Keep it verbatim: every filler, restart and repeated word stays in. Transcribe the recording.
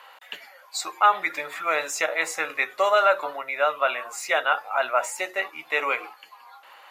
Su ámbito de influencia es el de toda la Comunidad Valenciana, Albacete y Teruel.